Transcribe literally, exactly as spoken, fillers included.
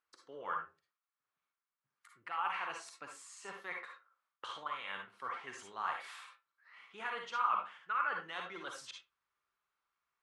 born, God had a specific plan for his life. He had a job, not a nebulous